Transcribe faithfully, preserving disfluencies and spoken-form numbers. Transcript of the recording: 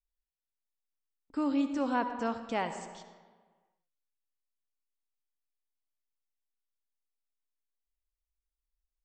Corythoraptor casque.